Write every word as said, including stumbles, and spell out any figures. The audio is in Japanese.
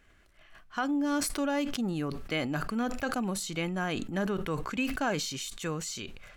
ハンガーストライキによって亡くなったかもしれないなどと繰り返し主張し、